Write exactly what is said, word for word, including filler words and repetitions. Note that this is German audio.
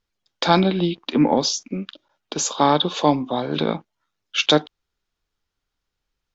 Tanne liegt im Osten des Radevormwalde, Stadt